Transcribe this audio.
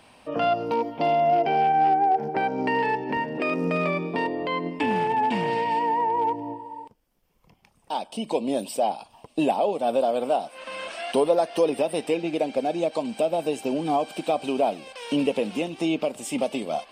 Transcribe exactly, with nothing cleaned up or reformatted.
Aquí comienza La Hora de la Verdad. Toda la actualidad de Tele y Gran Canaria contada desde una óptica plural, independiente y participativa.